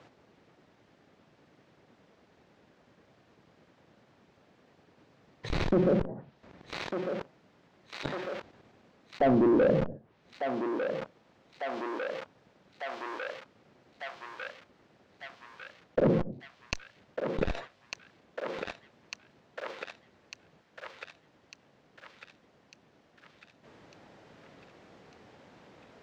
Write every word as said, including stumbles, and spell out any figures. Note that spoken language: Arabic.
الحمد لله الحمد لله الحمد لله الحمد لله